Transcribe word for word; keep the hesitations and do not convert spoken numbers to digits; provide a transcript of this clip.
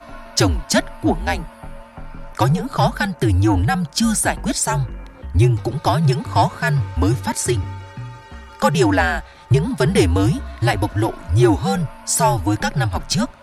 trồng chất của ngành. Có những khó khăn từ nhiều năm chưa giải quyết xong, nhưng cũng có những khó khăn mới phát sinh. Có điều là những vấn đề mới lại bộc lộ nhiều hơn so với các năm học trước.